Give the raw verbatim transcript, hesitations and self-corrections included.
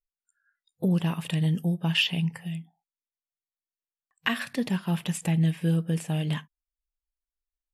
oder auf deinen Oberschenkeln. Achte darauf, dass deine Wirbelsäule